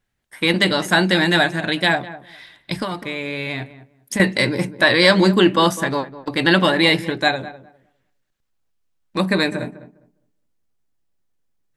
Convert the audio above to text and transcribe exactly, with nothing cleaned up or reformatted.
gente constantemente para ser rica, es como que se- eh, estaría muy culposa, como que no lo podría disfrutar. ¿Vos qué pensás?